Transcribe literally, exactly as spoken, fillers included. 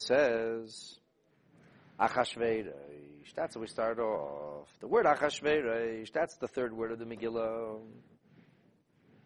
says Achashverosh. That's how we start off. The word Achashverosh, that's the third word of the Megillah.